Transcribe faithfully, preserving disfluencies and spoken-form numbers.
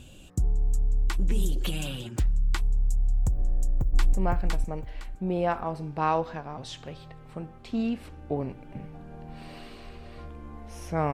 B-Game. Zu machen, dass man mehr aus dem Bauch heraus spricht, von tief unten. So.